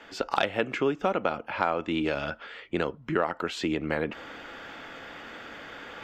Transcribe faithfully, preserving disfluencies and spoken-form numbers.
So I hadn't really thought about how the, uh, you know, bureaucracy and management